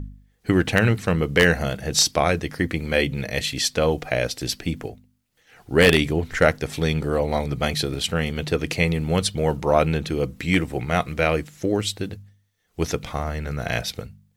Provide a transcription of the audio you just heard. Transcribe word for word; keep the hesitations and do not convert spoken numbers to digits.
who returning from a bear hunt had spied the creeping maiden as she stole past his people. Red Eagle tracked the fleeing girl along the banks of the stream until the canyon once more broadened into a beautiful mountain valley forested with the pine and the aspen.